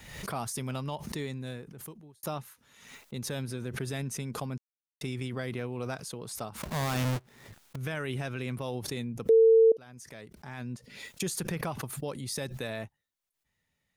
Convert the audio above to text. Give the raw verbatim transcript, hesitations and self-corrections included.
casting when I'm not doing the, the football stuff, in terms of the presenting, comment, T V, radio, all of that sort of stuff. I'm very heavily involved in the landscape. And just to pick up of what you said there,